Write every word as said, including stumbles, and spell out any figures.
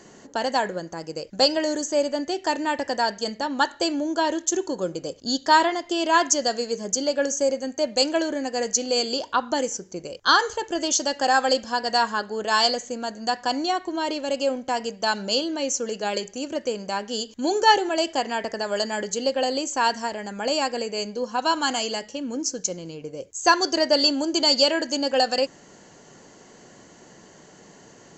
ಪರದಾಡುವಂತಾಗಿದೆ. ಬೆಂಗಳೂರು ಸೇರಿದಂತೆ ಕರ್ನಾಟಕದಾದ್ಯಂತ ಮತ್ತೆ ಮುಂಗಾರು ಚುರುಕುಗೊಂಡಿದೆ. ಈ ಕಾರಣಕ್ಕೆ ರಾಜ್ಯದ ವಿವಿಧ ಜಿಲ್ಲೆಗಳು ಸೇರಿದಂತೆ ಬೆಂಗಳೂರು ನಗರ ಜಿಲ್ಲೆಯಲ್ಲಿ ಅಬ್ಬರಿಸುತ್ತಿದೆ. ಆಂಧ್ರ ಪ್ರದೇಶದ ಕರಾವಳಿ ಭಾಗದ ಹಾಗೂ ರಾಯಲಸೀಮಾದಿಂದ ಕನ್ಯಾಕುಮಾರಿವರೆಗೆ ಉಂಟಾಗಿದ್ದ ಮೇಲ್ಮೈ ಸುಳಿಗಾಳಿ ತೀವ್ರತೆಯಿಂದಾಗಿ ಮುಂಗಾರು ಮಳೆ ಕರ್ನಾಟಕದ ಒಳನಾಡು ಜಿಲ್ಲೆಗಳಲ್ಲಿ ಸಾಧಾರಣ ಮಳೆಯಾಗಲಿದೆ ಎಂದು ಹವಾಮಾನ ಇಲಾಖೆ ಮುನ್ಸೂಚನೆ ನೀಡಿದೆ. ಸಮುದ್ರದಲ್ಲಿ ಮುಂದಿನ ಎರಡು ದಿನಗಳವರೆಗೆ